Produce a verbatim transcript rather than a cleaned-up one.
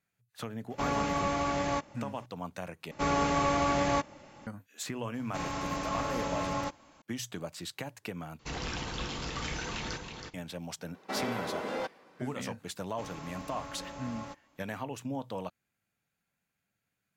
Se oli niin kuin aivan niin kuin hmm. tavattoman tärkeä. Joo. Silloin ymmärrettiin, että areolaiset pystyvät siis kätkemään semmoisten sinänsä puhdasoppisten lauselmien taakse. Hmm. Ja ne halusi muotoilla